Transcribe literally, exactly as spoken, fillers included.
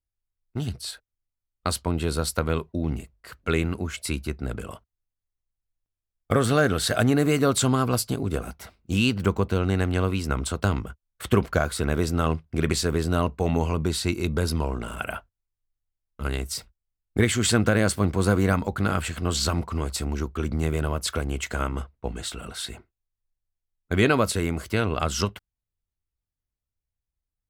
Nic. Aspoň, že zastavil únik. Plyn už cítit nebylo. Rozhlédl se, ani nevěděl, co má vlastně udělat. Jít do kotelny nemělo význam, co tam. V trubkách se nevyznal, kdyby se vyznal, pomohl by si i bez Molnára. No nic. Když už jsem tady, aspoň pozavírám okna a všechno zamknu, ať se můžu klidně věnovat skleničkám, pomyslel si. Věnovat se jim chtěl a zod